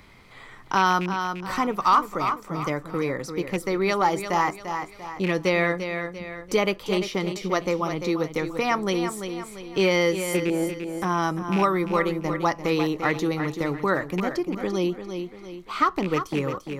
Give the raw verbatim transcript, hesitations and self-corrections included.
Um, um, kind of off-ramp from their careers because they realize that, you know, their dedication to what they want to do with their families is um, more rewarding than what they are doing with their work. And that didn't really happen with you.